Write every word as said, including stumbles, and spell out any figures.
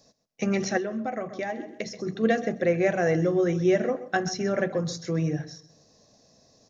En el salón parroquial, esculturas de preguerra del Lobo de Hierro han sido reconstruidas.